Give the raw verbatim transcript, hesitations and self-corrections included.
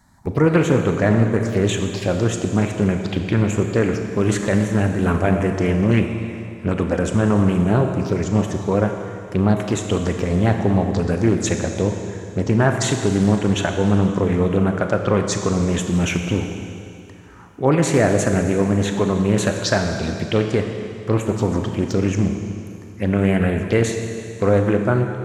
Ο πρόεδρος Ερντογάν είπε χθες ότι θα δώσει τη μάχη των επιτοκίων στο τέλος, χωρίς κανείς να αντιλαμβάνεται τι εννοεί. Ενώ τον περασμένο μήνα ο πληθωρισμός στη χώρα τιμάθηκε στο δεκαεννιά κόμμα ογδόντα δύο τοις εκατό, με την αύξηση των τιμών των εισαγόμενων προϊόντων να κατατρώει τις οικονομίες του Μεσοτού. Όλες οι άλλες αναδυόμενες οικονομίες αυξάνονται επιτόκια προς το φόβο του πληθωρισμού, ενώ οι αναλυτές προέβλεπαν